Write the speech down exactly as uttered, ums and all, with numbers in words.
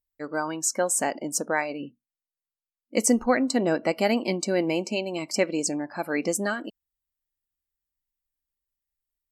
your growing skill set in sobriety. It's important to note that getting into and maintaining activities in recovery does not